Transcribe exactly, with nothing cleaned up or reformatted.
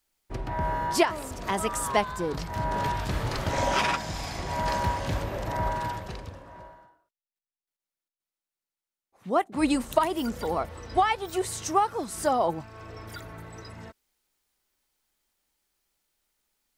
Just as expected. What were you fighting for? Why did you struggle so?